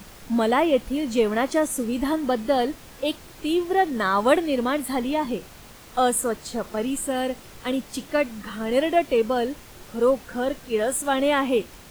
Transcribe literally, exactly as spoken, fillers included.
मला येथील जेवणाच्या सुविधांबद्दल एक तीव्र नावड निर्माण झाली आहे. अस्वच्छ परिसर आणि चिकट घाणेरडं टेबल खरोखर किळसवाणे आहेत.